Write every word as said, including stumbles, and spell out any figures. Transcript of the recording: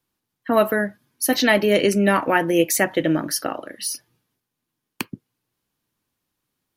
However, such an idea is not widely accepted among scholars.